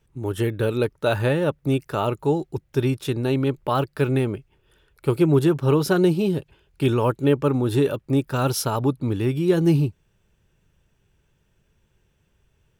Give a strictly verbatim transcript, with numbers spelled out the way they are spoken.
मुझे डर लगता है अपनी कार को उत्तरी चेन्नई में पार्क करने में, क्योंकि मुझे भरोसा नहीं है कि लौटने पर मुझे अपनी कार साबुत मिलेगी या नहीं।